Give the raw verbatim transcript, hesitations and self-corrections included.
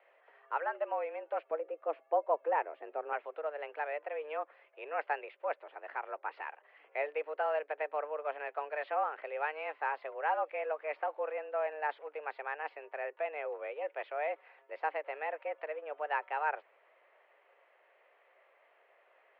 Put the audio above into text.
Hablan de movimientos políticos poco claros en torno al futuro del enclave de Treviño y no están dispuestos a dejarlo pasar. El diputado del P T por Burgos en el Congreso, Ángel Ibáñez, ha asegurado que lo que está ocurriendo en las últimas semanas entre el P N V y el P S O E les hace temer que Treviño pueda acabar